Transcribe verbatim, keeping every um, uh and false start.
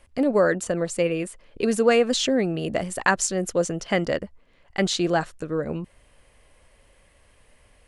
In a word, said Mercedes, it was a way of assuring me that his abstinence was intended, and she left the room.